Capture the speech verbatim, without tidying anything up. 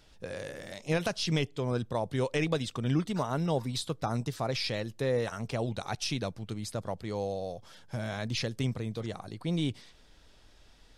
eh, in realtà ci mettono del proprio, e ribadisco, nell'ultimo anno ho visto tanti fare scelte anche audaci dal punto di vista proprio eh, di scelte imprenditoriali, quindi